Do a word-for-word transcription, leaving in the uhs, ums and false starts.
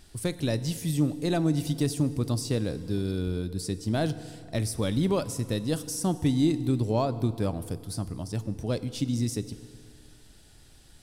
au fait que la diffusion et la modification potentielle de, de cette image, elle soit libre, c'est-à-dire sans payer de droits d'auteur, en fait, tout simplement. C'est-à-dire qu'on pourrait utiliser cette image.